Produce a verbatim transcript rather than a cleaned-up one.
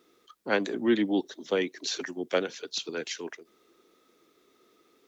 and it really will convey considerable benefits for their children.